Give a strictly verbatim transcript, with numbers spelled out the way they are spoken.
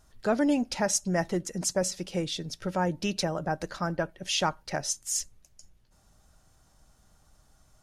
Governing test methods and specifications provide detail about the conduct of shock tests.